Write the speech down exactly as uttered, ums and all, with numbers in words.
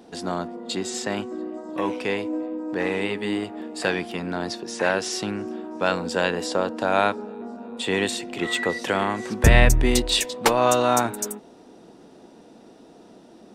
Noites sem, ok, baby. Sabe que nós faz assim, balançada é só tapa. Tira esse crítica ao trampo. Bad bitch, bola.